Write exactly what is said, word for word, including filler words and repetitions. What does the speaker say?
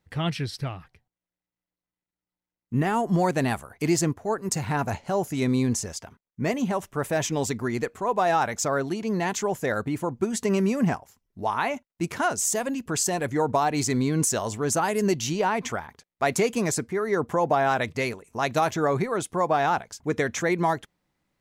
Conscious Talk. Now more than ever, it is important to have a healthy immune system. Many health professionals agree that probiotics are a leading natural therapy for boosting immune health. Why? Because seventy percent of your body's immune cells reside in the G I tract. By taking a superior probiotic daily, like Doctor Ohhira's probiotics, with their trademarked